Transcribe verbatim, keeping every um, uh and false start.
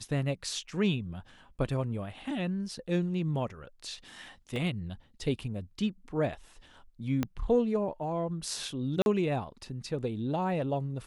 then extreme, but on your hands only moderate. Then, taking a deep breath, you pull your arms slowly out until they lie along the